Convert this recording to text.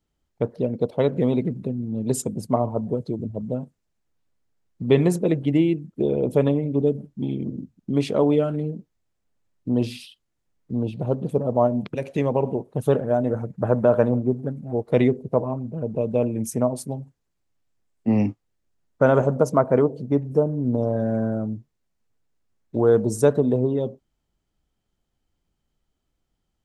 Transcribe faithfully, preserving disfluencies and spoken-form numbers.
كانت يعني كانت حاجات جميلة جدا، لسه بنسمعها لحد دلوقتي وبنحبها. بالنسبة للجديد، آه، فنانين جداد م- مش قوي يعني. مش مش بحب فرقة معينة. بلاك تيما برضو كفرقة يعني بحب بحب أغانيهم جدا، وكاريوكي طبعا ده ده, ده اللي نسيناه أصلا. امم. فأنا بحب أسمع كاريوكي جدا. آه، وبالذات اللي هي